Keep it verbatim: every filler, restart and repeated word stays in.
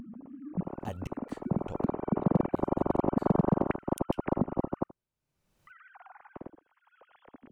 adek to